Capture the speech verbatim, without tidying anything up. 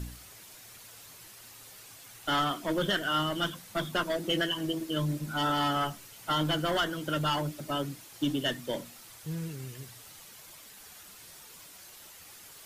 Uh, opo sir, uh, mas mas kakonti na lang din yung uh, uh, gagawa ng trabaho sa pagbibilad po. Mm-hmm.